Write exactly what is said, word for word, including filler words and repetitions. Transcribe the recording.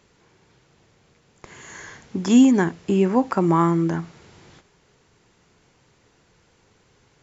дино и его команда